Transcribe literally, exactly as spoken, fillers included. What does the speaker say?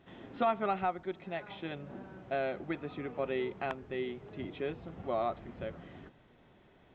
So I feel I have a good connection uh, with the student body and the teachers. Well, I like to think so.